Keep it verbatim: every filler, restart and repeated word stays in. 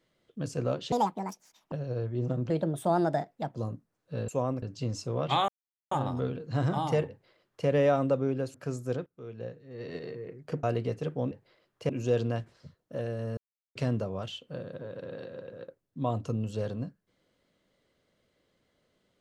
Mesela şey, neyle yapıyorlar? E, bilmem Duydun mu? Soğanla da yapılan e, soğan cinsi var. Aa. Yani böyle ter, tereyağında böyle kızdırıp böyle e, kıp hale getirip onu ter üzerine e, döken de var. E, mantının üzerine.